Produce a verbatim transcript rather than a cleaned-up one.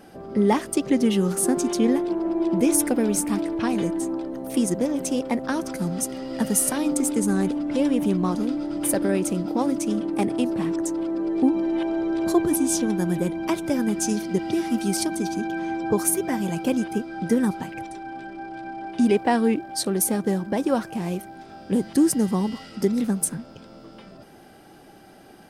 L'article du jour s'intitule « Discovery Stack Pilot, Feasibility and Outcomes of a Scientist-Designed Peer Review Model Separating Quality and Impact » ou « Proposition d'un modèle alternatif de peer review scientifique pour séparer la qualité de l'impact ». Il est paru sur le serveur BioArchive le douze novembre deux mille vingt-cinq.